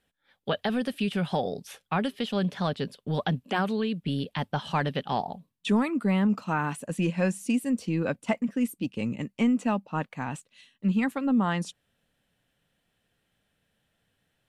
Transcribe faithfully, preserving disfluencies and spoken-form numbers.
Whatever the future holds, artificial intelligence will undoubtedly be at the heart of it all. Join Graham Class as he hosts Season two of Technically Speaking, an Intel podcast, and hear from the minds